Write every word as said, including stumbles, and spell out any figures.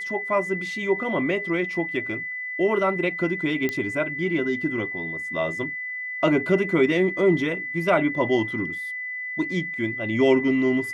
çok fazla bir şey yok ama metroya çok yakın. Oradan direkt Kadıköy'e geçeriz. Her bir ya da iki durak olması lazım. Aga Kadıköy'de önce güzel bir pub'a otururuz. Bu ilk gün hani yorgunluğumuz